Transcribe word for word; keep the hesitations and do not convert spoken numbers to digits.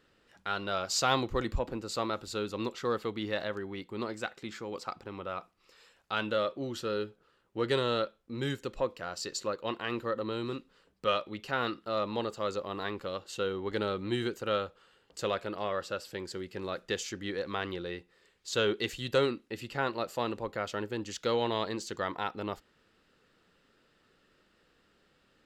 And uh, Sam will probably pop into some episodes. I'm not sure if he'll be here every week. We're not exactly sure what's happening with that. And uh, also, we're going to move the podcast. It's like on Anchor at the moment, but we can't uh, monetize it on Anchor. So we're going to move it to the to like an R S S thing so we can like distribute it manually. So if you don't, if you can't like find the podcast or anything, just go on our Instagram at the Nuff.